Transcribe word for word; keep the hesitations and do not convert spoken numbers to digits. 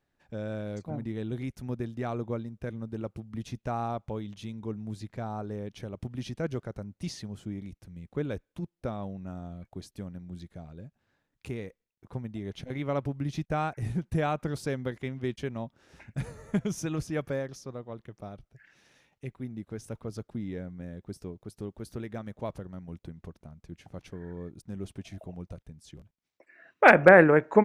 eh, sì. come dire, il ritmo del dialogo all'interno della pubblicità, poi il jingle musicale, cioè la pubblicità gioca tantissimo sui ritmi, quella è tutta una questione musicale che, come dire, ci arriva la pubblicità e il teatro sembra che invece no, se lo sia perso da qualche parte. E quindi questa cosa qui, eh, questo, questo, questo legame qua per me è molto importante, io ci faccio nello specifico molta attenzione. Beh, è bello, è come